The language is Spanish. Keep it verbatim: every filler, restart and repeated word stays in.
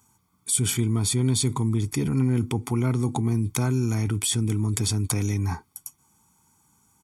Sus filmaciones se convirtieron en el popular documental La erupción del Monte Santa Elena.